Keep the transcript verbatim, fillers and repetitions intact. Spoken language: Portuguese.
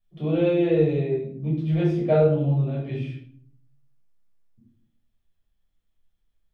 Cultura é muito diversificada no mundo, né, bicho?